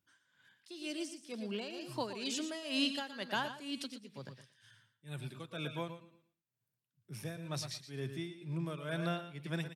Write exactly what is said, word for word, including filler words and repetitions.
Και γυρίζει και μου λέει χωρίζουμε ή κάνουμε κάτι ή το οτιδήποτε. Η αναβλητικότητα λοιπόν δεν μας εξυπηρετεί νούμερο ένα, γιατί δεν έχει